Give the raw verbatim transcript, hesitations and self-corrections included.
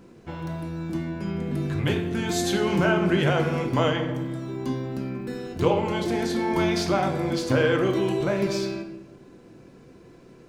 Commit this to memory and mind. Don't miss this wasteland, this terrible place.